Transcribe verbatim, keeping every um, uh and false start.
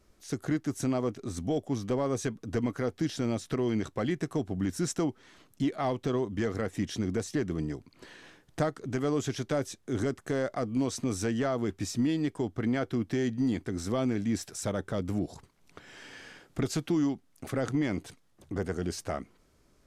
крытыцы нават з боку, здавалася б, дэмакратычна настроеных палітыкаў, публіцыстаў і аўтараў біяграфічных даследаванняў. Так давялося чытаць гэткае адносна заявы пісьменнікаў, прынятую ў тыя дні, так званы ліст сорока двух. Працытую фрагмент гэтага ліста.